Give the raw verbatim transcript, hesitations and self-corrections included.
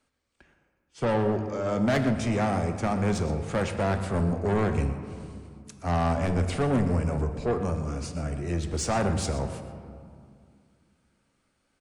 So uh, Magnum G I, Tom Izzo, fresh back from Oregon, uh, and the thrilling win over Portland last night, is beside himself.